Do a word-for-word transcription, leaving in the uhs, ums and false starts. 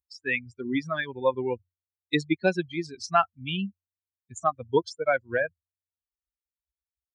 things, the reason I'm able to love the world is because of Jesus. It's not me. It's not the books that I've read.